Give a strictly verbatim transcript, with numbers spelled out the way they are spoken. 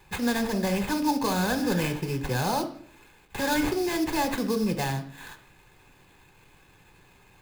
십만 원 상당의 상품권 보내드리죠. 결혼 십 년 차 주부입니다.